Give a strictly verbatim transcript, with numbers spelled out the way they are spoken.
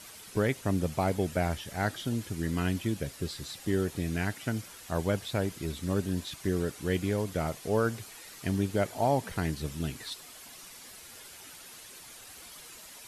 Break from the Bible Bash action to remind you that this is Spirit in Action. Our website is northern spirit radio dot org, and we've got all kinds of links.